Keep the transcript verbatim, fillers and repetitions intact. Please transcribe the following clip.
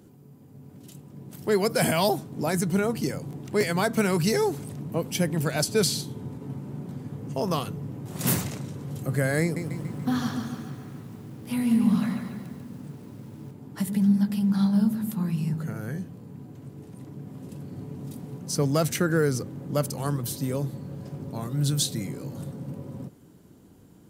Wait, what the hell? Lines of Pinocchio. Wait, am I Pinocchio? Oh, checking for Estes. Hold on. Okay. Ah, there you are. I've been looking all over for you. Okay. So left trigger is left arm of steel. Arms of steel.